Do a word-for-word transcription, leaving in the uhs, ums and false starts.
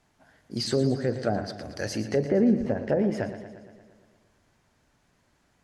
y soy mujer trans, ponte así, te, te avisan, te avisan.